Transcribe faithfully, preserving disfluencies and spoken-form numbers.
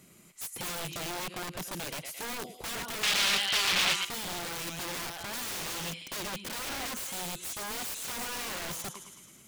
Sì, cioè io come posso dire, su quanto la film e della attuale ritrovo si si mescolano, si